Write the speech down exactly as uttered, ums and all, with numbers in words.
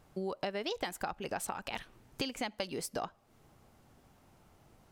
över vetenskapliga saker. Till exempel just då